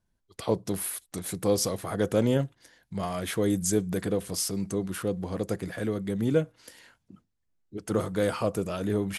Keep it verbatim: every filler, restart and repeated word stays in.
وتحطه في في طاسة أو في حاجة تانية، مع شوية زبدة كده وفصين توب وشوية بهاراتك الحلوة الجميلة. وتروح جاي حاطط عليهم